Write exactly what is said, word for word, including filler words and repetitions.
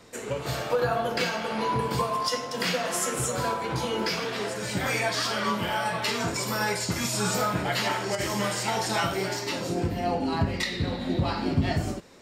But I'm a diamond in the rough, check the facets and American dreams. Hey, I show you how I do this, my excuses. I'm I can't wait on my smoke topic. Hell, I didn't know who I am.